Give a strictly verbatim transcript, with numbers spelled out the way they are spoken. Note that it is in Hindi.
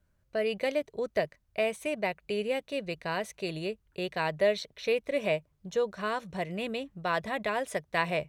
परिगलित ऊतक ऐसे बैक्टीरिया के विकास के लिए एक आदर्श क्षेत्र है जो घाव भरने में बाधा डाल सकता है।